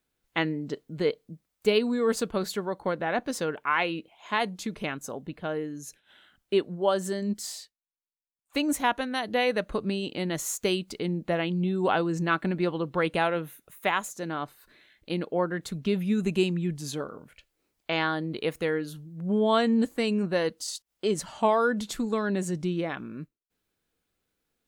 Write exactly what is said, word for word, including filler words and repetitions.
And the day we were supposed to record that episode, I had to cancel because it wasn't... Things happened that day that put me in a state in that I knew I was not going to be able to break out of fast enough in order to give you the game you deserved. And if there's one thing that is hard to learn as a D M,